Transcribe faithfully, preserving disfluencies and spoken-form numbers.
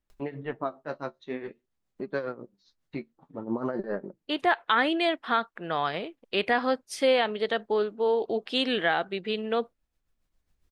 আইনের যে ফাঁকটা থাকছে, এটা ঠিক মানে মানা যায় না। এটা আইনের ফাঁক নয়, এটা হচ্ছে আমি যেটা বলবো, উকিলরা বিভিন্ন